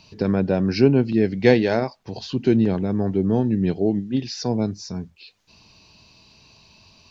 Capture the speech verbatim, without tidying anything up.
C'est à Madame Geneviève Gaillard, pour soutenir l'amendement numéro mille cent vingt-cinq.